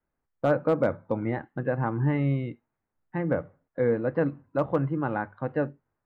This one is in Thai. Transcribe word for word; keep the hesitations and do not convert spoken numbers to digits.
ก็ก็แบบตรงเนี้ยมันจะทำให้ให้แบบเออแล้วจะแล้วคนที่มารักเขาจะ